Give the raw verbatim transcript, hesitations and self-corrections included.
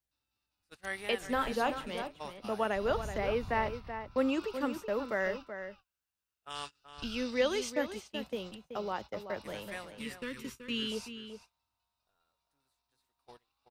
So try again. It's not judgment, but what I will say is that when you become sober, um, um, you really start to see things a lot differently. You start to see